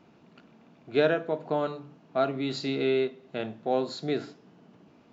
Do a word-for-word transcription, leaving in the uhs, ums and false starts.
Garrett Popcorn, R V C A, and Paul Smith.